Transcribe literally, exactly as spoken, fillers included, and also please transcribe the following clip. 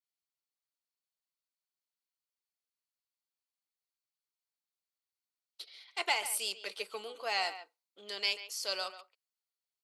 Eh beh sì, perché comunque non è solo